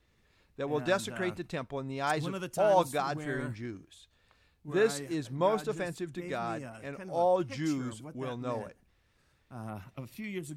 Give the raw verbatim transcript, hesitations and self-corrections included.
that will and, desecrate uh, the temple in the eyes of, of the all God-fearing Jews. This I, is most God offensive to God, a, and all Jews will know it. Uh, a few years ago,